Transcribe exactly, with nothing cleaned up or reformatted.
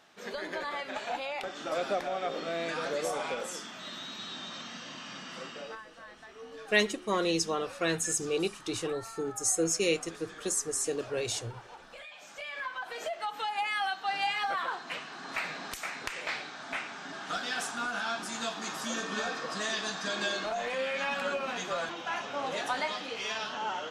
Don't gonna have hair. Frangipani is one of France's many traditional foods associated with Christmas celebration.